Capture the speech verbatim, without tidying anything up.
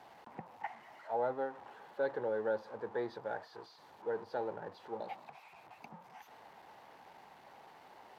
However, Falconoi rests at the base of Axis, where the Selenites dwell.